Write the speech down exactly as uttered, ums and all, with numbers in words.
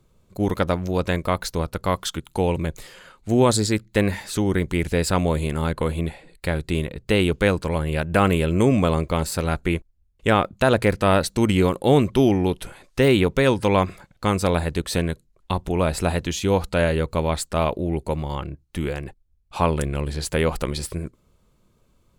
kurkata vuoteen kaksituhattakaksikymmentäkolme. Vuosi sitten suurin piirtein samoihin aikoihin käytiin Teijo Peltolan ja Daniel Nummelan kanssa läpi. Ja tällä kertaa studioon on tullut Teijo Peltola, kansanlähetyksen apulaislähetysjohtaja, joka vastaa ulkomaan työn hallinnollisesta johtamisesta.